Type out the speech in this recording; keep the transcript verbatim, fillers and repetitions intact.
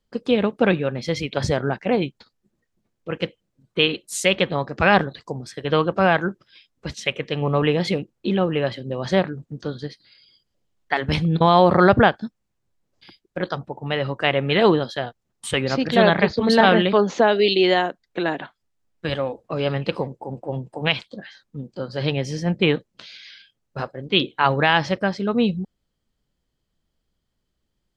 que quiero, pero yo necesito hacerlo a crédito, porque te, sé que tengo que pagarlo. Entonces, como sé que tengo que pagarlo, pues sé que tengo una obligación y la obligación debo hacerlo. Entonces, tal vez no ahorro la plata, pero tampoco me dejo caer en mi deuda. O sea, soy una Sí, claro, persona te asumes la responsable, responsabilidad, claro. pero obviamente con, con, con, con extras. Entonces, en ese sentido, pues aprendí. Ahora hace casi lo mismo